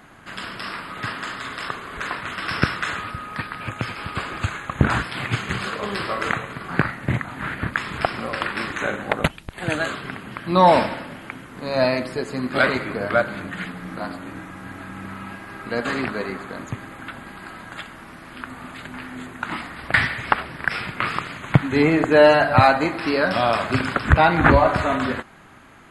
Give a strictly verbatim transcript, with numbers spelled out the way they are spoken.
No, yeah, it's a synthetic plastic. Uh, plastic. plastic. Leather is very expensive. This is uh, Aditya. Ah. His son got from the